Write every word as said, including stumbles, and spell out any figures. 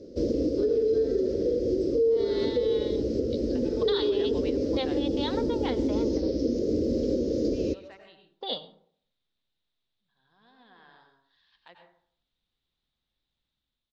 Definitivamente en el centro. Sí, o sea, aquí. Sí. Ah, aquí.